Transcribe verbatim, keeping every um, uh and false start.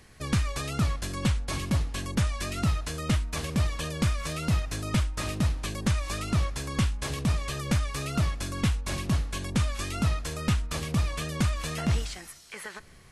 Patience is a